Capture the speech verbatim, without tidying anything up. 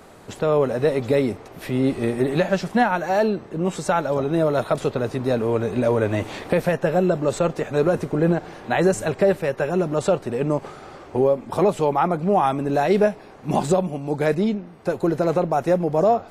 المستوى والاداء الجيد في اللي احنا شفناه على الاقل النص ساعه الاولانيه ولا ال خمسة وثلاثين دقيقه الاولانيه، كيف يتغلب لاسارتي؟ احنا دلوقتي كلنا انا عايز اسال كيف يتغلب لاسارتي، لانه هو خلاص هو معاه مجموعه من اللعيبه معظمهم مجهدين كل ثلاث اربع ايام مباراه.